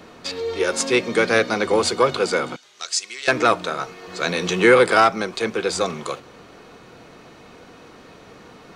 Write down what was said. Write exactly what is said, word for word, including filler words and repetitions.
Die Aztekengötter hätten eine große Goldreserve. Maximilian glaubt daran. Seine Ingenieure graben im Tempel des Sonnengottes.